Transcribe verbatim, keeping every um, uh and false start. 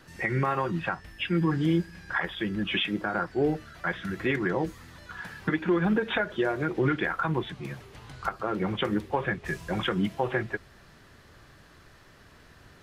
백만 원 이상 충분히 갈 수 있는 주식이다라고 말씀을 드리고요. 그 밑으로 현대차, 기아는 오늘도 약한 모습이에요. 각각 영 점 육 퍼센트, 영 점 이 퍼센트